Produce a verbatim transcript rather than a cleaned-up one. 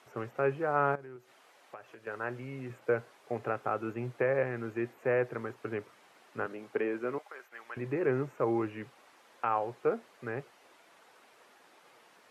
são estagiários, faixa de analista, contratados internos, etcétera. Mas, por exemplo, na minha empresa eu não conheço nenhuma liderança hoje alta, né?